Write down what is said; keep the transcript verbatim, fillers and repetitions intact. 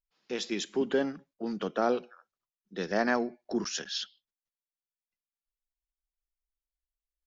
Es disputen un total de dèneu curses.